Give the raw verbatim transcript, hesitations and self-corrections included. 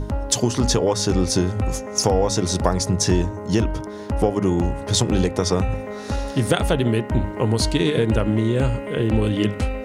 trussel til oversættelse for oversættelsesbranchen til hjælp. Hvor vil du personligt lægge dig så? I hvert fald i midten, og måske endda mere imod hjælp.